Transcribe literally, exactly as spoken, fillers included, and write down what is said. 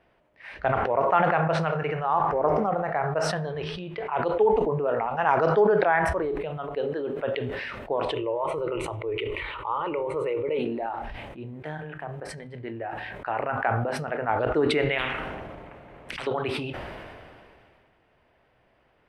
കാരണം പുറത്താണ് കമ്പഷൻ നടന്നിരിക്കുന്നത്. ആ പുറത്ത് നടന്ന കമ്പഷനിൽ നിന്ന് ഹീറ്റ് അകത്തോട്ട് കൊണ്ടുവരണം. അങ്ങനെ അകത്തോട്ട് ട്രാൻസ്ഫർ ചെയ്യിപ്പിക്കാൻ നമുക്ക് എന്ത് പറ്റും? കുറച്ച് ലോസസുകൾ സംഭവിക്കും. ആ ലോസസ് എവിടെ ഇല്ല? ഇന്റേണൽ കമ്പഷൻ എഞ്ചിൻ ഇല്ല. കാരണം കമ്പഷൻ നടക്കുന്ന അകത്ത് വെച്ച് തന്നെയാണ്. അതുകൊണ്ട് ഹീറ്റ്